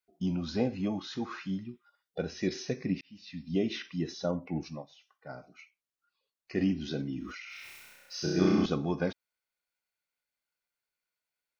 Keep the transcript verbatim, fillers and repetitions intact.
e nos enviou o seu Filho para ser sacrifício de expiação pelos nossos pecados. Queridos amigos, se Deus nos amou desta